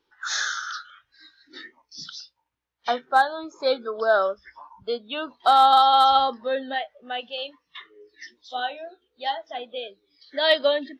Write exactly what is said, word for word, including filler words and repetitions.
I finally saved the world. Did you uh burn my my game? Fire? Yes, I did. Now you're going to